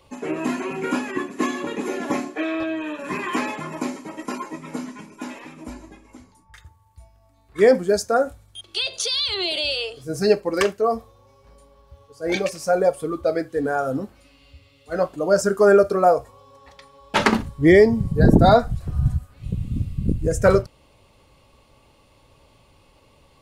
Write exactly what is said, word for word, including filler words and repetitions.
Bien, pues ya está. ¡Qué chévere! Les enseño por dentro. Pues ahí no se sale absolutamente nada, ¿no? Bueno, lo voy a hacer con el otro lado. Bien, ya está. Ya está el otro.